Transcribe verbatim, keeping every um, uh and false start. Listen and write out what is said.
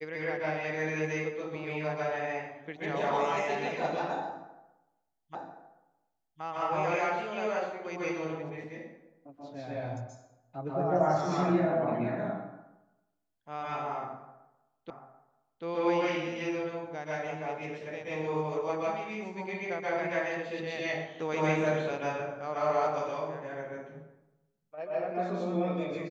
favourite गाना है देखो तो भी गाना है फिर चाहो ऐसे निकला ना हां हां वही आरसी और आरसी कोई दे दो मूवी थे अच्छा अब तो आरसी आ गया ना हां हां तो तो वही ये दोनों गाने काफी अच्छे लगते हैं तो और बाकी भी मूवी के काफी गाने अच्छे अच्छे हैं तो वही सर सर और आप बताओ क्या कर रहे थे भाई मैं तो सुन रहा हूँ म्यूजिक